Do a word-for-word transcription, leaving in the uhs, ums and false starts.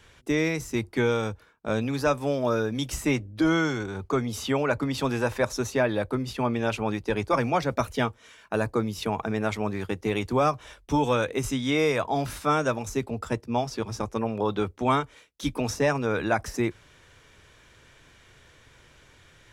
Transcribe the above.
C'est que euh, nous avons euh, mixé deux commissions, la commission des affaires sociales et la commission aménagement du territoire. Et moi, j'appartiens à la commission aménagement du territoire pour euh, essayer enfin d'avancer concrètement sur un certain nombre de points qui concernent l'accès